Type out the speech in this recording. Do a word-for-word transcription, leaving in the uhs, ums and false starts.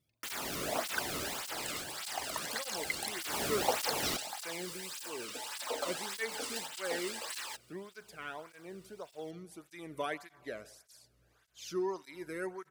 Saying these words as he makes his way through the town and into the homes of the invited guests. Surely there would